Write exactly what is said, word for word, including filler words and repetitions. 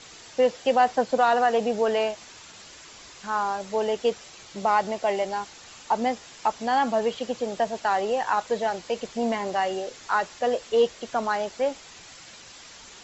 फिर उसके बाद ससुराल वाले भी बोले। हाँ, बोले कि बाद में कर लेना। अब मैं अपना ना भविष्य की चिंता सता रही है। आप तो जानते हैं कितनी महंगाई है आजकल, एक की कमाई से